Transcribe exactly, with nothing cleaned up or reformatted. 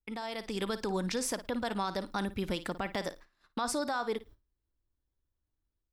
இரண்டாயிரத்தி இருபத்தி ஒன்று செப்டம்பர் மாதம் அனுப்பி வைக்கப்பட்டது. மசோதாவிற்கு